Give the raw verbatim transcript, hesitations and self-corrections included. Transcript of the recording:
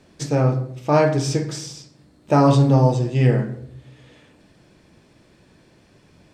five to six thousand dollars a year.